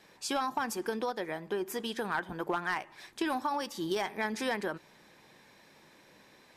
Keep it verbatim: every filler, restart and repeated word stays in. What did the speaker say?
希望唤起更多的人对自闭症儿童的关爱。这种换位体验让志愿者